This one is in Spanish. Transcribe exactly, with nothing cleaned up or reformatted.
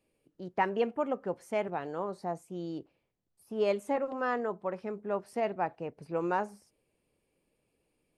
y también por lo que observa, ¿no? O sea, si, si el ser humano, por ejemplo, observa que pues lo más